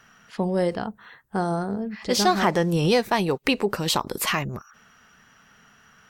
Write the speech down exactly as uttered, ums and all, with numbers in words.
风味的。呃，上海的年夜饭有必不可少的菜吗？